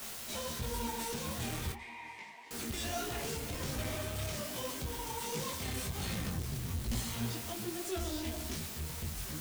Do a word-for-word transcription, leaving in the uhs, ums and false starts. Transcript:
Up in the